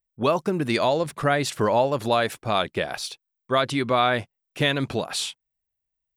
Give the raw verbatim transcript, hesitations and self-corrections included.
Welcome to the All of Christ for All of Life podcast, brought to you by Canon Plus.